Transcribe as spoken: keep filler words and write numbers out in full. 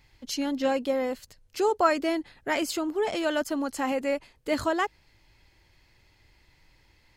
چیان جای گرفت. جو بایدن رئیس جمهور ایالات متحده دخالت